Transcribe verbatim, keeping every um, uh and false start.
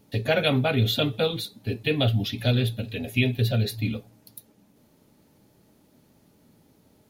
Se cargan varios samples de temas musicales pertenecientes al estilo.